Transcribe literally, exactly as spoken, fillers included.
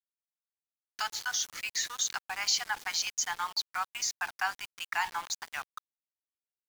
Tots dos sufixos apareixen afegits a noms propis per tal d'indicar noms de lloc.